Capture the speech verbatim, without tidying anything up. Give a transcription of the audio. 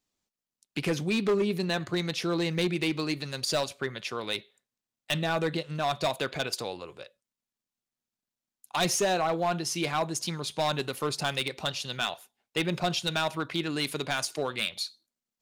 because we believed in them prematurely, and maybe they believed in themselves prematurely, and now they're getting knocked off their pedestal a little bit. I said I wanted to see how this team responded the first time they get punched in the mouth. They've been punched in the mouth repeatedly for the past four games.